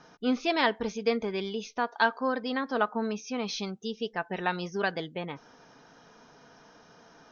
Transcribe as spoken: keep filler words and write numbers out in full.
Insieme al presidente dell'Istat ha coordinato la commissione scientifica per la misura del benessere.